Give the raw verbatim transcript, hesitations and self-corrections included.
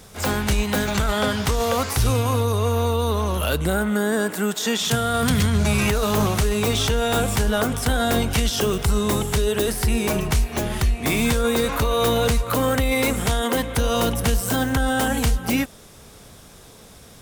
زمین من با تو قدمت رو چشم بیا به یه شرط دلم تنگ شد زود برسی بیا یه کاری کنیم همه داد بزنن یه دیو